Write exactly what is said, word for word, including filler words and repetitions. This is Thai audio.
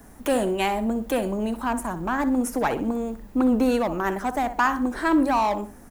เก่งไงมึงเก่งมึงมีความสามารถมึงสวยมึงมึงดีกว่ามันเข้าใจปะมึงห้ามยอม